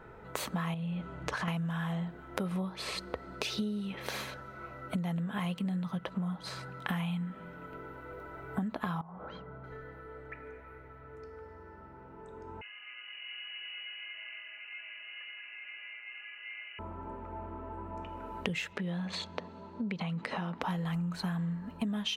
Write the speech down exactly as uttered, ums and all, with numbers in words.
zwei, dreimal bewusst tief in deinem eigenen Rhythmus ein und aus. Du spürst, wie dein Körper langsam immer